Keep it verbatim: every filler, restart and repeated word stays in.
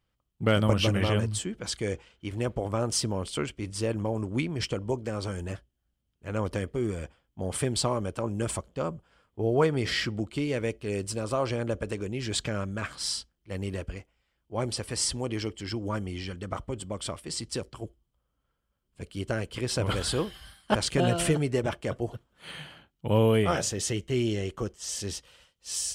Ben non, pas de bonne humeur là-dessus, parce qu'il venait pour vendre Sea Monsters, puis il disait, le monde, oui, mais je te le book dans un an. Non, non, t'es un peu... Euh, mon film sort, mettons, le neuf octobre. Oh, oui, mais je suis booké avec euh, Dinosaure géant de la Patagonie jusqu'en mars, l'année d'après. Ouais, mais ça fait six mois déjà que tu joues. Ouais, mais je le débarque pas du box-office, il tire trop. Fait qu'il était en crise après ouais. ça, parce que notre film, il débarquait pas. Oui, oui. Ah, c'est, c'était... Écoute, c'est...